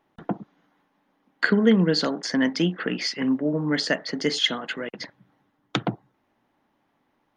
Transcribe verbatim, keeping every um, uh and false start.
Cooling results in a decrease in warm receptor discharge rate.